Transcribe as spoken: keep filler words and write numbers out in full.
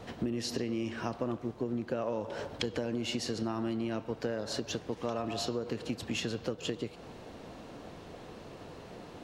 ministryni a pana plukovníka o detailnější seznámení a poté asi předpokládám, že se budete chtít spíše zeptat při těch